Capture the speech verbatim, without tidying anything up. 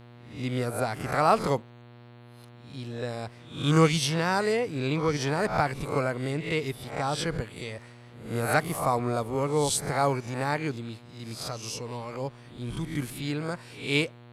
di Miyazaki. Tra l'altro il, in originale, in lingua originale, è particolarmente efficace perché Miyazaki fa un lavoro straordinario di, di mixaggio sonoro in tutto il film, e